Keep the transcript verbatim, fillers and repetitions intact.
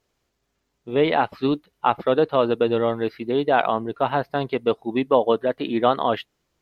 وی افزود: افراد تازه به دوران رسیده‌ای در آمریکا هستند که به خوبی با قدرت ایران آشنایند.